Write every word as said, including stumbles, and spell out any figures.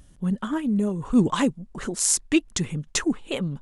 When I know who, I will speak to him, to him.